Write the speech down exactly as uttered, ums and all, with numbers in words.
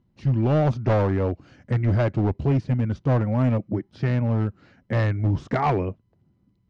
you lost Dario and you had to replace him in the starting lineup with Chandler and Muscala,